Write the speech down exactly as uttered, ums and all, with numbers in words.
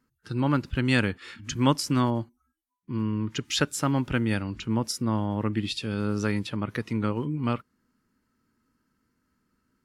ten moment premiery, czy mocno, czy przed samą premierą, czy mocno robiliście zajęcia marketingowe,